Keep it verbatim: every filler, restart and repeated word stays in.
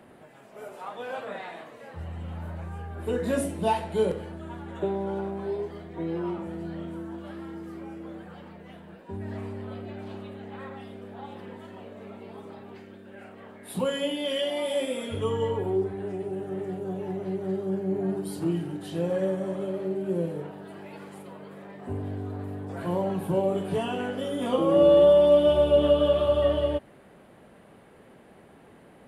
They're just that good. Swing low, sweet chariot, come for to carry me home.